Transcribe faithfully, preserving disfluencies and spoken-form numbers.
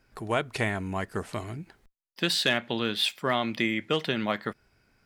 webcam microphone. This sample is from the built-in microphone.